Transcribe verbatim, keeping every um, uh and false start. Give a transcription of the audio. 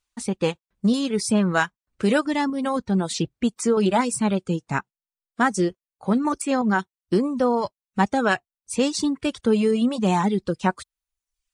せて、ニールセンは、プログラムノートの執筆を依頼されていた。まず、根物用が、運動、または、精神的という意味であると脚